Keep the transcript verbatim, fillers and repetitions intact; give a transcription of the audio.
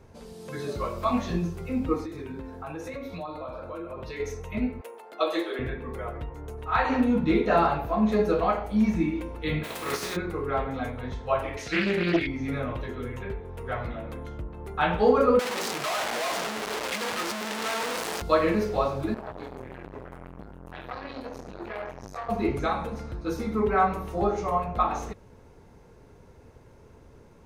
which is called functions in procedural, and the same small parts are called objects in object-oriented programming. Adding new data and functions are not easy in procedural programming language, but it's really really easy in an object-oriented programming language. And overload is not possible in a procedural language, but it is possible in object-oriented programming. And finally, let's look at some of the examples. So C program, Fortran, Pascal.